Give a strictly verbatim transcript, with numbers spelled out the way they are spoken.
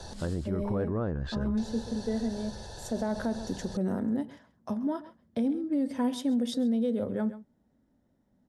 I think you're quite right, I said. Aynı şekilde hani sadakat de çok önemli. Ama en büyük her şeyin başına ne geliyor biliyor musun?